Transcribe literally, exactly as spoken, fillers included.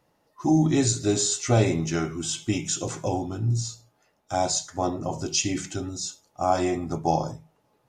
"Who is this stranger who speaks of omens?" asked one of the chieftains, eyeing the boy.